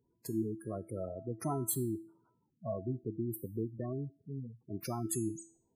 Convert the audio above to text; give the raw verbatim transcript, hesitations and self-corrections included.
to make like uh they're trying to uh, reproduce the Big Bang mm. and trying to